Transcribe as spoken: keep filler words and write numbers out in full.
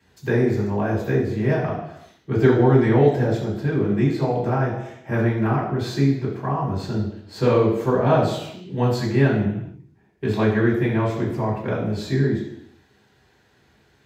days in the last days. Yeah, but there were in the Old Testament too, and these all died having not received the promise. And so for us, once again, it's like everything else we've talked about in this series.